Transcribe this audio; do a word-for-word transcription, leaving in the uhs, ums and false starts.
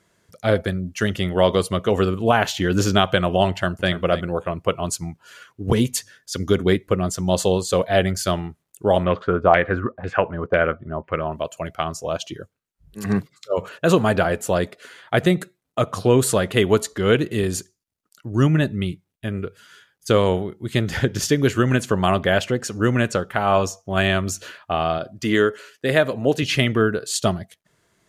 I've been drinking raw goat's milk over the last year. This has not been a long-term thing, but I've been working on putting on some weight, some good weight, putting on some muscle. So adding some raw milk to the diet has has helped me with that. I've, you know, put on about twenty pounds the last year. Mm-hmm. So that's what my diet's like. I think a close, like, hey, what's good is ruminant meat. And so we can distinguish ruminants from monogastrics. Ruminants are cows, lambs, uh, deer. They have a multi-chambered stomach.